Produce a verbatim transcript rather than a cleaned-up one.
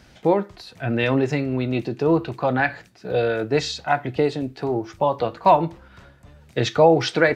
port, and the only thing we need to do to connect uh, this application to spot dot com is go straight